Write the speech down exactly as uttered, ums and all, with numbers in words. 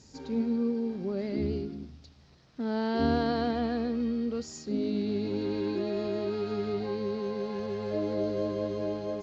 to wait and see.